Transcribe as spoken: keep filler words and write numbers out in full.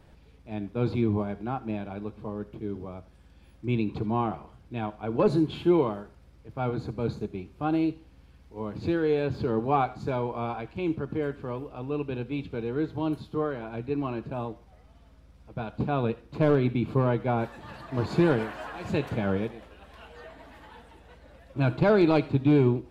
And those of you who I have not met, I look forward to uh, meeting tomorrow. Now, I wasn't sure if I was supposed to be funny or serious or what, so uh, I came prepared for a, a little bit of each, but there is one story I, I did want to tell about tell Terry before I got more serious. I said Terry. I didn't. Now, Terry liked to do